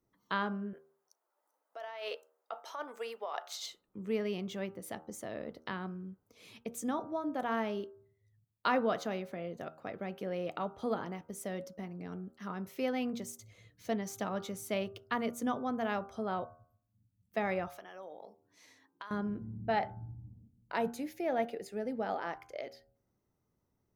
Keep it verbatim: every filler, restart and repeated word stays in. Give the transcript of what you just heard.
Um, but I, upon rewatch, really enjoyed this episode. Um, it's not one that I I watch Are You Afraid of the Dark quite regularly. I'll pull out an episode depending on how I'm feeling, just for nostalgia's sake. And it's not one that I'll pull out very often at all. Um, but I do feel like it was really well acted.